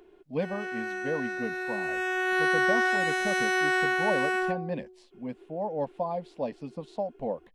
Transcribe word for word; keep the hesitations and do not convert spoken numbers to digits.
Liver is very good fried, but the best way to cook it is to broil it ten minutes with four or five slices of salt pork.